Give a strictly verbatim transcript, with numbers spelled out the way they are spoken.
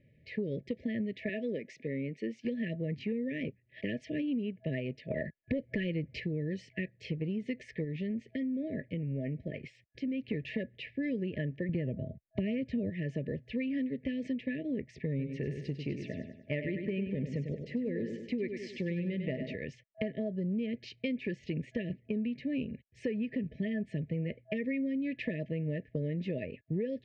tool to plan the travel experiences you'll have once you arrive. That's why you need Viator. Book guided tours, activities, excursions, and more in one place to make your trip truly unforgettable. Viator has over three hundred thousand travel experiences to choose from. Everything from simple tours to extreme adventures, and all the niche, interesting stuff in between. So you can plan something that everyone you're traveling with will enjoy. Real